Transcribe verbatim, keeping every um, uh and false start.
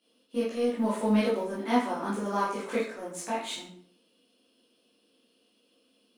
He appeared more formidable than ever under the light of critical inspection.